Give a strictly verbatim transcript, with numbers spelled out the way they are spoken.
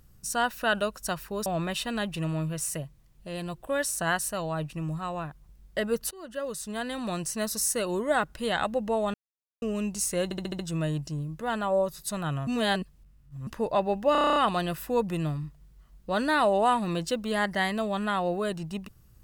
Safra Doctor Force on Mesha na dwene mo hwɛ sɛ ɛyɛ no koro saa sɛ o adwene mu hawa ebetu odwa wosunya ne montene so sɛ owura pe a abobɔ won won di sɛ adwuma yidi bra na wo toto na no mu ya po obobɔ amanyefo binom wona wo ahomegye bia dan ne wona wo adidi